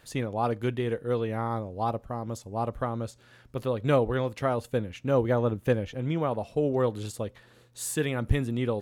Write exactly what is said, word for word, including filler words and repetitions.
seeing a lot of good data early on, a lot of promise, a lot of promise. But they're like, no, we're going to let the trials finish. No, we got to let them finish. And meanwhile, the whole world is just like sitting on pins and needles